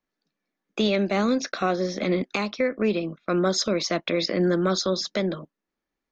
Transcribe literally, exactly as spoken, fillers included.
The imbalance causes an inaccurate reading from muscle receptors in the muscle spindle.